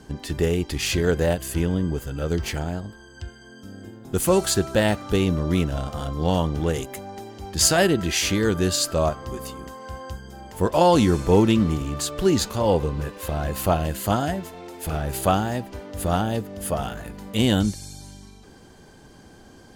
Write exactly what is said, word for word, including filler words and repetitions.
And today to share that feeling with another child? The folks at Back Bay Marina on Long Lake decided to share this thought with you. For all your boating needs, please call them at five five five, five five five five and